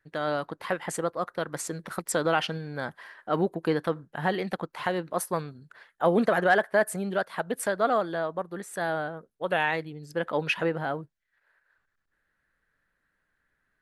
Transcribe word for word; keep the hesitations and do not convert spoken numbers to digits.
انت كنت حابب حاسبات اكتر، بس انت دخلت صيدله عشان ابوك وكده. طب هل انت كنت حابب اصلا، او انت بعد بقالك ثلاث سنين دلوقتي حبيت صيدله، ولا برضو لسه وضع عادي بالنسبه لك او مش حاببها قوي؟